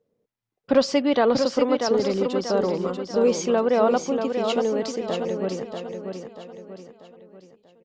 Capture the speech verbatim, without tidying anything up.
Proseguirà la sua formazione religiosa a Roma, dove si laureò alla Pontificia Università Gregoriana.